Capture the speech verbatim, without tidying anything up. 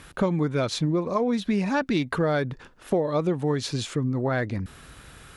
"Come with us, and we'll always be happy," cried four other voices from the wagon.